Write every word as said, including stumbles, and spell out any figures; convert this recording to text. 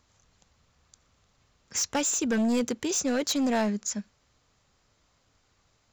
спасибо мне эта песня очень нравится